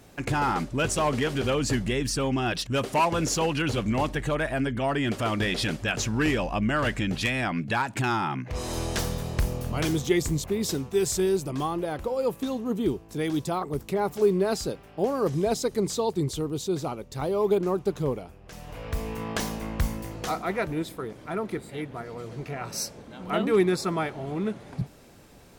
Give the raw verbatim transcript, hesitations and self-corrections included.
Let's all give to those who gave so much. The Fallen Soldiers of North Dakota and the Guardian Foundation. That's real american jam dot com. My name is Jason Spees, and this is the Mondak Oilfield Review. Today we talk with Kathleen Nessett, owner of Nessett Consulting Services out of Tioga, North Dakota. I, I got news for you. I don't get paid by oil and gas. No. I'm doing this on my own.